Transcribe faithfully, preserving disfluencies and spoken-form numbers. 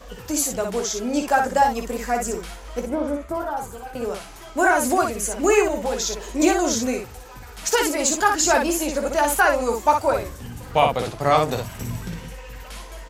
Ты сюда больше никогда не приходил. Я тебе уже сто раз говорила. Мы разводимся, мы ему больше не нужны. Что тебе еще, как еще объяснить, чтобы ты оставил его в покое? Пап, это правда?